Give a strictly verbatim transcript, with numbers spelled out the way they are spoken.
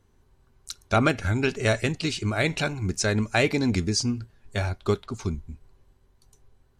Damit handelt er endlich im Einklang mit seinem eigenen Gewissen, er hat Gott gefunden.